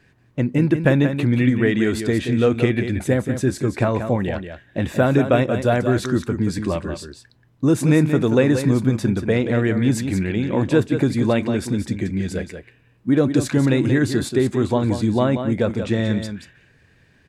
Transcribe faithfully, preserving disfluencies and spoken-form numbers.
an independent community radio station located in San Francisco, California, and founded by a diverse group of music lovers. Listen in for the latest movements in the Bay Area music community, or just because you like listening to good music. We don't discriminate here, so stay for as long as you like. We got the jams.